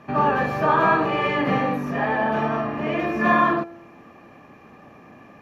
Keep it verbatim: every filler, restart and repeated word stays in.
For a song in itself.